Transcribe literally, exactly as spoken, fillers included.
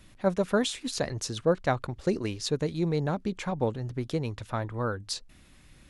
Have the first few sentences worked out completely so that you may not be troubled in the beginning to find words.